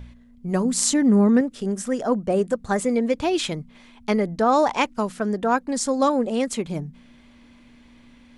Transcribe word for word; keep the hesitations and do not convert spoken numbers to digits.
No Sir Norman Kingsley obeyed the pleasant invitation, and a dull echo from the darkness alone answered him.